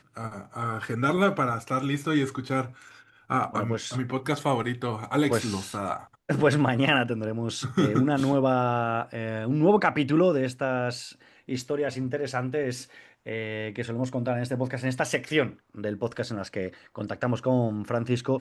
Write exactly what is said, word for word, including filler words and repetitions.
a, a agendarla para estar listo y escuchar a, a Bueno, mi a pues, mi podcast favorito, Alex pues, Lozada. pues mañana tendremos eh, una nueva, eh, un nuevo capítulo de estas historias interesantes eh, que solemos contar en este podcast, en esta sección del podcast en las que contactamos con Francisco